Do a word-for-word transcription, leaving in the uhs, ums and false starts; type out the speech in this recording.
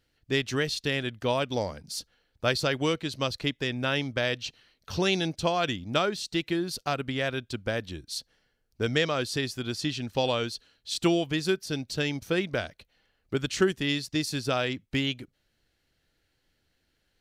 their dress standard guidelines. They say workers must keep their name badge clean and tidy. No stickers are to be added to badges. The memo says the decision follows store visits and team feedback. But the truth is, this is a big